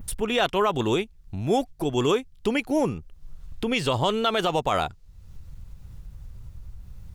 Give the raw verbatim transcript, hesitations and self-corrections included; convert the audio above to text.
পুলি আঁতৰাবলৈ মোক ক'বলৈ তুমি কোন? তুমি জহন্নামে যাব পাৰা।